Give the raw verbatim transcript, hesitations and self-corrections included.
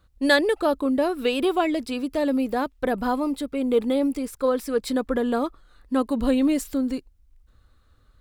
నన్ను కాకుండా వేరేవాళ్ళ జీవితాల మీద ప్రభావం చూపే నిర్ణయం తీసుకోవలసి వచ్చినప్పుడల్లా నాకు భయమేస్తుంది.